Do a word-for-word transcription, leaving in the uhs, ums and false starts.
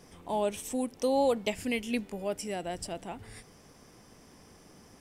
और फूड तो डेफ़िनेटली बहुत ही ज़्यादा अच्छा था।